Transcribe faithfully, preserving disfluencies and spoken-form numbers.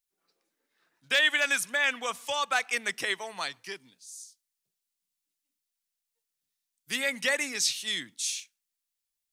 David and his men were far back in the cave. Oh my goodness. The En Gedi is huge.